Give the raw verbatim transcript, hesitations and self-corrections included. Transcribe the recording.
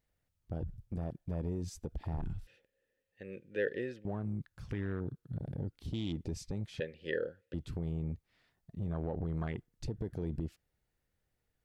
but that that is the path. And there is one clear uh, key distinction here between, you know, what we might typically be